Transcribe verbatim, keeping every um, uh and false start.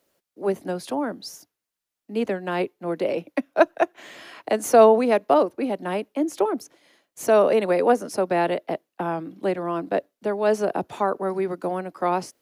with no storms, neither night nor day. And so we had both. We had night and storms. So anyway, it wasn't so bad at, at, um, later on, but there was a, a part where we were going across